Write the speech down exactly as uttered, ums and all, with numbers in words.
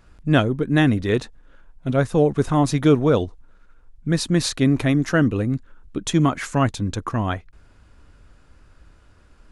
No, but Nanny did, and I thought with hearty goodwill. Miss Miskin came trembling, but too much frightened to cry.